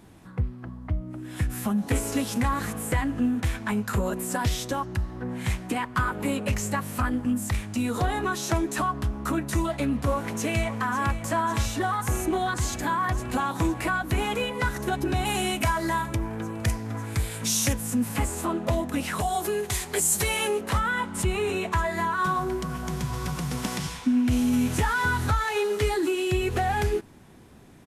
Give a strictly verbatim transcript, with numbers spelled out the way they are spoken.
Von Bisslich nach Senden ein kurzer Stopp. Der A P X, da fanden's die Römer schon top. Kultur im Burgtheater, Schloss Moors strahlt, Paruka weh, die Nacht wird mega lang. Schützenfest von Obrichhoven bis Wien, Partyalarm. Niederrhein, wir lieben